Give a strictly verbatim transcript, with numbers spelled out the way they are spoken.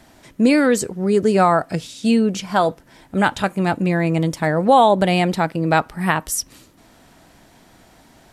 Mirrors really are a huge help. I'm not talking about mirroring an entire wall, but I am talking about perhaps